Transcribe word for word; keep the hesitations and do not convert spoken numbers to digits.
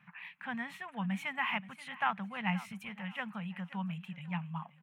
可能是我们现在还不知道的未来世界的任何一个多媒体的样貌。